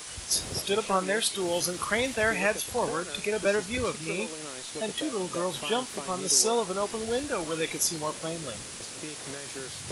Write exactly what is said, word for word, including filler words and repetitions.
stood upon their stools and craned their heads forward to get a better view of me, and two little girls jumped upon the sill of an open window where they could see more plainly.